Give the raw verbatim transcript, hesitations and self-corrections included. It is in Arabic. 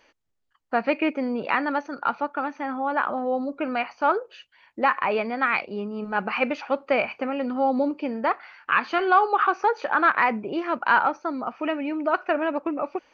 ففكرة اني انا مثلا افكر مثلا هو لا هو ممكن ما يحصلش، لا يعني انا ع- يعني ما بحبش احط احتمال ان هو ممكن ده، عشان لو ما حصلش انا قد ايه هبقى اصلا مقفولة من اليوم ده اكتر ما انا بكون مقفولة